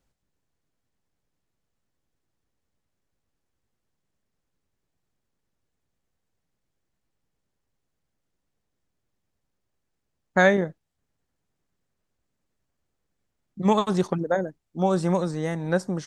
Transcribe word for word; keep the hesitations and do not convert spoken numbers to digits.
ايوه، مؤذي، خلي بالك، مؤذي مؤذي يعني، الناس مش